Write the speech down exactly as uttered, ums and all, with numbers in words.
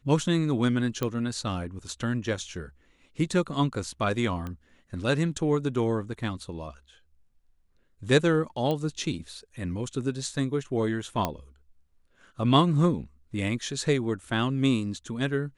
Motioning the women and children aside with a stern gesture, he took Uncas by the arm and led him toward the door of the council lodge. Thither all the chiefs and most of the distinguished warriors followed, among whom the anxious Heyward found means to enter